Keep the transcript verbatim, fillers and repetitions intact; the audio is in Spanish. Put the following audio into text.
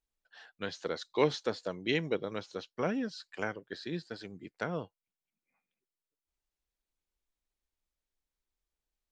Nuestras costas también, ¿verdad? Nuestras playas, claro que sí, estás invitado.